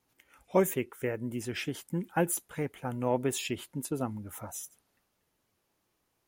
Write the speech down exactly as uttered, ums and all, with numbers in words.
Häufig werden diese Schichten als Praeplanobis-Schichten zusammengefasst.